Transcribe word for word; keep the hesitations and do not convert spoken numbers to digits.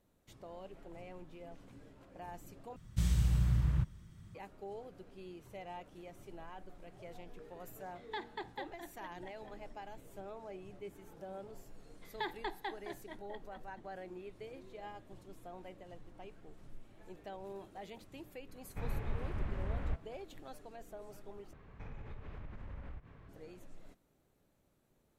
Histórico, né? É um dia para se acordo que será aqui assinado para que a gente possa começar, né, uma reparação aí desses danos sofridos por esse povo Avá-Guarani desde a construção da Hidrelétrica de Itaipu. Então, a gente tem feito um esforço muito grande desde que nós começamos como três